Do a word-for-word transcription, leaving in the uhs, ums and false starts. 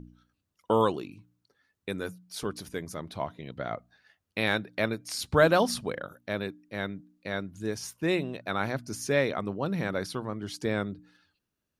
early in the sorts of things I'm talking about. And and it's spread elsewhere. And it and and this thing, and I have to say, on the one hand, I sort of understand